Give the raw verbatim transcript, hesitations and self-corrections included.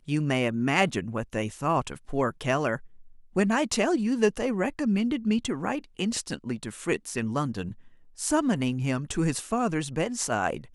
You may imagine what they thought of poor Keller. When I tell you that they recommended me to write instantly to Fritz in London, summoning him to his father's bedside.